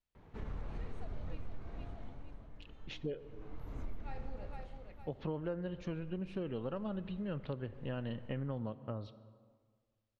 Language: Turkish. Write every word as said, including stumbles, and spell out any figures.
İşte o problemlerin çözüldüğünü söylüyorlar ama hani bilmiyorum tabii. Yani emin olmak lazım.